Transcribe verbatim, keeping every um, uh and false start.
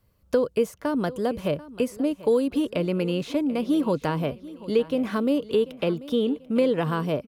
तो इसका मतलब है इसमें कोई भी एलिमिनेशन नहीं होता है, लेकिन हमें एक एल्कीन मिल रहा है।